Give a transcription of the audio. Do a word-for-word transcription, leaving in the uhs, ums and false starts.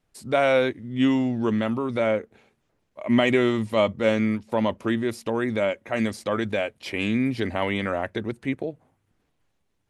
that you remember that might have uh, been from a previous story that kind of started that change in how he interacted with people?